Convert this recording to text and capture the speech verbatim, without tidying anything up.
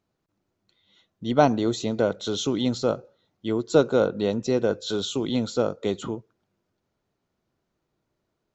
黎曼流形的指数映射由这个连接的指数映射给出。